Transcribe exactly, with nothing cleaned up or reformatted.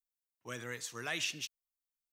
whether it's relationships,